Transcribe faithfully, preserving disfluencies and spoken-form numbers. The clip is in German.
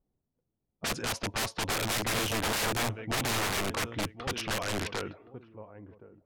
Als erster Pastor der evangelischen Gemeinde wurde Johann Gottlieb Critschlow eingestellt.